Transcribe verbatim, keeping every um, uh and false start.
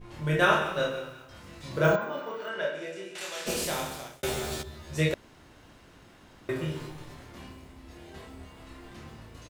मिनात ब्रह्मपुत्र नदीची एक मोठी शाखा आहे जे